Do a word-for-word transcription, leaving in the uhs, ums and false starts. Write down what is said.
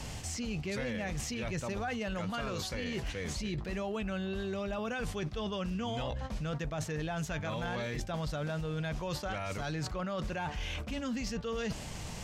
Sí, que sí, vengan, sí, que se vayan los malos, sí, sí, sí, sí, pero bueno, lo laboral fue todo no, no, no te pases de lanza, carnal, no, estamos hablando de una cosa, claro. Sales con otra. ¿Qué nos dice todo esto?